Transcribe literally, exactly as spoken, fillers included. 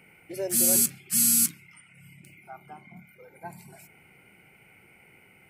Bisa teman.